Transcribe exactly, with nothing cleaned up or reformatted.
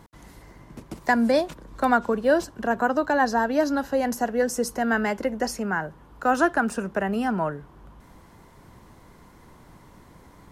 També, com a curiós, recordo que les àvies no feien servir el sistema mètric decimal, cosa que em sorprenia molt.